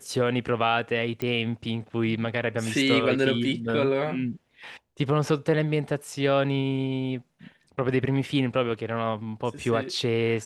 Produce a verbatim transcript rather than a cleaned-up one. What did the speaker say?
emozioni provate ai tempi in cui magari abbiamo Sì, visto i quando ero film. piccolo. Mm. Tipo, non so, tutte le ambientazioni proprio dei primi film, proprio che erano un po' Sì, più sì. accese.